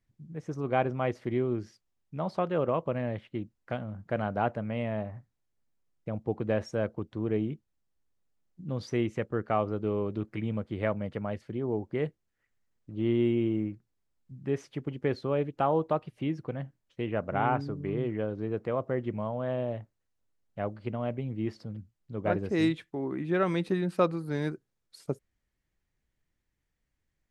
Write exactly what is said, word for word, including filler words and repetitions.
nesses lugares mais frios, não só da Europa, né? Acho que Ca- Canadá também é, tem um pouco dessa cultura aí. Não sei se é por causa do, do clima que realmente é mais frio ou o quê, de desse tipo de pessoa evitar o toque físico, né? Seja abraço, Hum, beijo, às vezes até o aperto de mão é, é algo que não é bem visto em lugares assim. ok, tipo, e geralmente ali nos Estados Unidos,